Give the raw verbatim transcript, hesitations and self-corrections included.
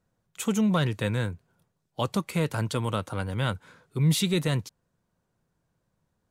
초중반일 때는 어떻게 단점으로 나타나냐면 음식에 대한